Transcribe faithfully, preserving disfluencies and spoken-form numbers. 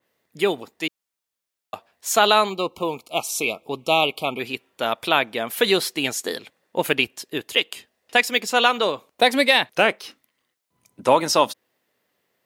Jo, det är Zalando punkt se och där kan du hitta plaggen för just din stil och för ditt uttryck. Tack så mycket Zalando! Tack så mycket! Tack! Dagens avsnitt